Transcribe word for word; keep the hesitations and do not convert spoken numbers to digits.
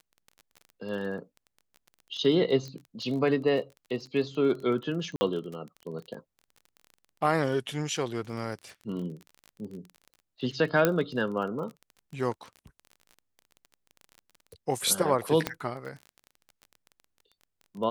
Eee, şeyi es Cimbali'de espressoyu öğütülmüş mü alıyordun abi kullanırken? Aynen öğütülmüş alıyordum, evet. Hımm. Hı hı. Filtre kahve makinen var mı? Yok. Ofiste Eee, var cold filtre kahve.